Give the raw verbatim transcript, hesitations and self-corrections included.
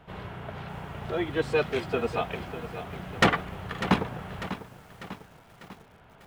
So you can just set this to the side.